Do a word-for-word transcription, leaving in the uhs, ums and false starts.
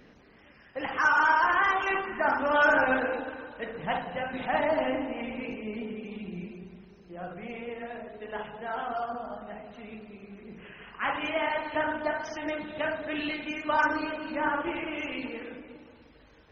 الحال الدهر تهدى بحيلي يا بيت الأحزان احكيلي عليك كم تقسم الكف اللي ديواني يا بيت